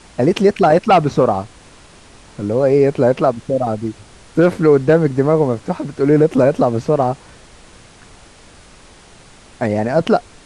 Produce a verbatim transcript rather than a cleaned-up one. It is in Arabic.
قالت لي اطلع اطلع بسرعه. اللي هو ايه يطلع يطلع بسرعه دي؟ طفل قدامك دماغه مفتوحه بتقولي له اطلع يطلع بسرعه؟ يعني اطلع